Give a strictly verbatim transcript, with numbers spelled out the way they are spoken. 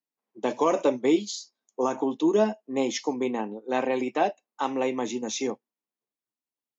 D'acord amb ells, la cultura neix combinant la realitat amb la imaginació.